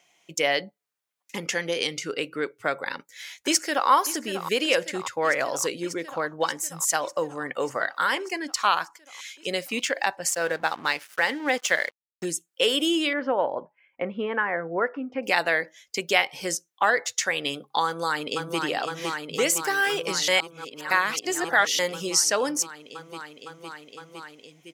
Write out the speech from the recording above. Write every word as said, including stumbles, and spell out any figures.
did and turned it into a group program. These could also these be could video all, tutorials that you record once and sell over and over. I'm going to talk in a future episode about my friend Richard, who's eighty years old, and he and I are working together to get his art training online in online, video. Online, this online, guy online, is fast as a person. He's so inspiring.